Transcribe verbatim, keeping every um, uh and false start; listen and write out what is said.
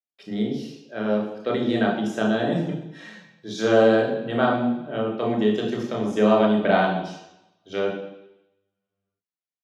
kníh, v ktorých je napísané, že nemám tomu dieťaťu v tom vzdelávaní brániť. Že